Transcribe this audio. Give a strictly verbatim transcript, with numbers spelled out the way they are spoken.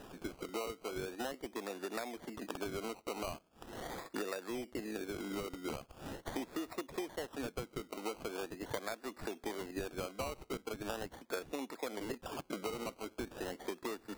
της στον σχεδιασμό και την ενδυνάμωση του πρωτογενούς τομέα, δηλαδή την ιδιοκτησία. Στη σύσκεψη θα συμμετέχει ο Υπουργός Περιφερειακής Ανάπτυξης, ο κ. Γεωργιαδός, προκειμένου να εξεταστούν τυχόν ελλείψεις που μπορούν να προσθέσει στην εξαιτία της